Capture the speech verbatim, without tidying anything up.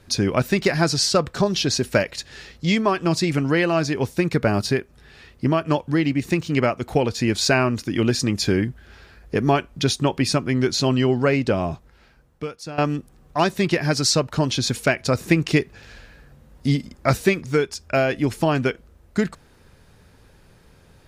to. I think it has a subconscious effect. You might not even realise it or think about it. You might not really be thinking about the quality of sound that you're listening to. It might just not be something that's on your radar. But um, I think it has a subconscious effect. I think it. I think that uh, you'll find that good